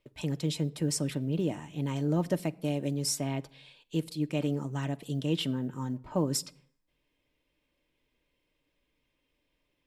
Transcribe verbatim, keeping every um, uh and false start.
paying attention to social media. And I love the fact that when you said if you're getting a lot of engagement on post,